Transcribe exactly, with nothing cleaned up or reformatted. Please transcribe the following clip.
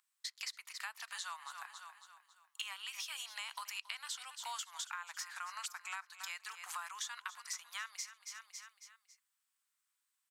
και σπιτικά τραπεζώματα. Η αλήθεια είναι ότι ένα σωρό κόσμος άλλαξε χρόνο στα κλαμπ του κέντρου που βαρούσαν από τις εννιά και μισή